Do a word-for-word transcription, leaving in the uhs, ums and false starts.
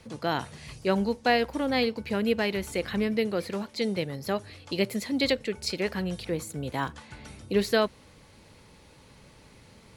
가 영국발 코로나십구 변이 바이러스에 감염된 것으로 확진되면서 이 같은 선제적 조치를 강행키로 했습니다. 이로써